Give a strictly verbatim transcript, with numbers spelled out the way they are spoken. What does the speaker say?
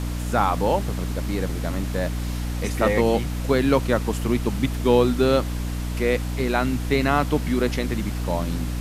Szabo, per farti capire, praticamente è stato quello che ha costruito BitGold, che è l'antenato più recente di Bitcoin.